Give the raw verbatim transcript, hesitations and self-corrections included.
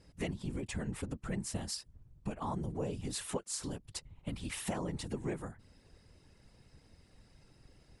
Then he returned for the princess, but on the way his foot slipped and he fell into the river.